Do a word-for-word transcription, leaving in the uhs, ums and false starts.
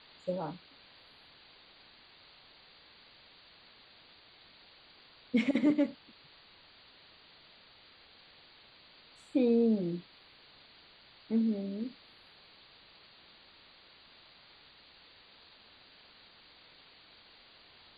sei lá. Sim. Uhum.